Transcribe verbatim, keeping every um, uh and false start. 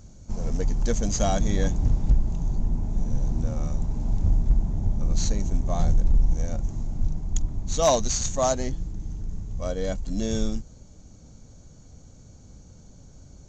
Gonna make a difference out here, and uh, have a safe environment. Yeah. So this is Friday, Friday afternoon.